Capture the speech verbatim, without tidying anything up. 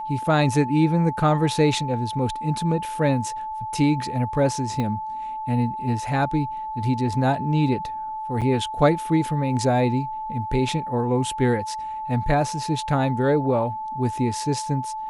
He finds that even the conversation of his most intimate friends fatigues and oppresses him, and is happy that he does not need it, for he is quite free from anxiety, impatient, or low spirits, and passes his time very well with the assistance